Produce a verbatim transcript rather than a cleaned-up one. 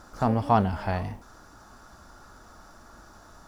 ทำละครกับใคร